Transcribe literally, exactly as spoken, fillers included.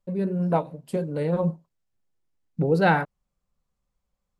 Viên đọc chuyện đấy không? Bố già.